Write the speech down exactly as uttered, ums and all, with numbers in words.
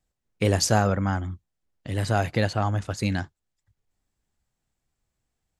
El asado, hermano. El asado, es que el asado me fascina.